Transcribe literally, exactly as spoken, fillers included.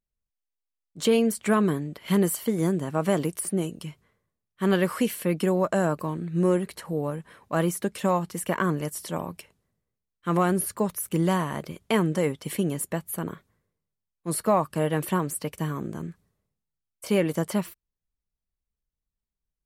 James Drummond, hennes fiende, var väldigt snygg. Han hade skiffergrå ögon, mörkt hår och aristokratiska anletsdrag. Han var en skotsk lärd ända ut i fingerspetsarna. Hon skakade den framsträckta handen. Trevligt att träffa.